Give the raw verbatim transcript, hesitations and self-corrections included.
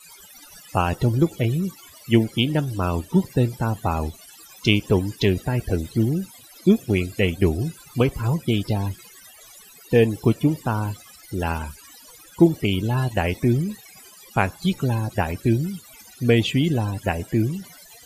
Và trong lúc ấy, dùng chỉ năm màu vuốt tên ta vào, trì tụng trừ tai thần chúa, ước nguyện đầy đủ mới tháo dây ra. Tên của chúng ta là Cung Tỳ La Đại Tướng, Phạt Chiết La Đại Tướng, Mê Súy La Đại Tướng,